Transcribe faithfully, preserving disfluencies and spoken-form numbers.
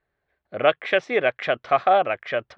रक्षसि रक्षथः रक्षथ।